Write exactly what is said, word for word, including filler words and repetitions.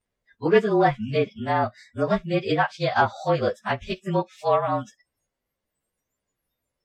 We'll go to the left mid now. The left mid is actually a Hoylett. I picked him up for around